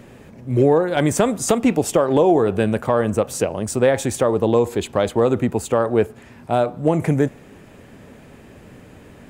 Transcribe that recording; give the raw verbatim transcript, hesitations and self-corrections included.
more, I mean, some, some people start lower than the car ends up selling, so they actually start with a low fish price, where other people start with uh, one conventional